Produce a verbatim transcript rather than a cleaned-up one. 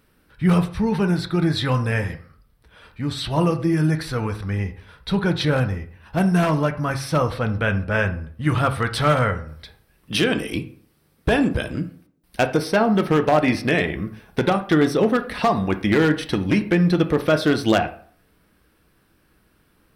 You have proven as good as your name. You swallowed the elixir with me, took a journey, and now, like myself and Ben Ben, you have returned. Journey? Ben Ben? At the sound of her body's name, the doctor is overcome with the urge to leap into the professor's lap.